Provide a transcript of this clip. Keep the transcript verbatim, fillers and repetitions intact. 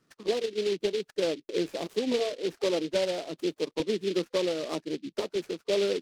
Gloria din interes că Asumă e școlarizarea acestor copii, fiind o școală acreditată și o școală